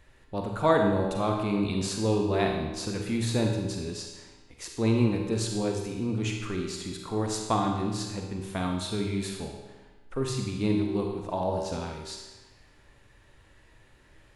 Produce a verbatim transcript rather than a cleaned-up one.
while the cardinal, talking in slow Latin, said a few sentences, explaining that this was the English priest whose correspondence had been found so useful. Percy began to look with all his eyes.